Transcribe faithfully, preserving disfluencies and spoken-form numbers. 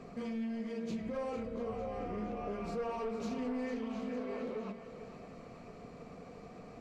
دیگه چیکار کنم امسال چی میشه